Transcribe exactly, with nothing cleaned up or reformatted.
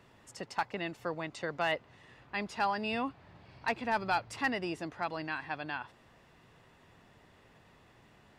to tuck it in for winter, but I'm telling you, I could have about ten of these and probably not have enough.